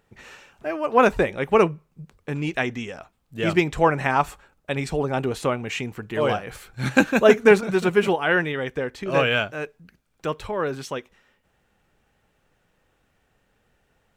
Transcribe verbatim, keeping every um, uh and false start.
What, what a thing. Like, what a, a neat idea. Yeah. He's being torn in half, and he's holding onto a sewing machine for dear oh, life. Yeah. Like, there's there's a visual irony right there, too. That, oh, yeah. Uh, Del Toro is just like...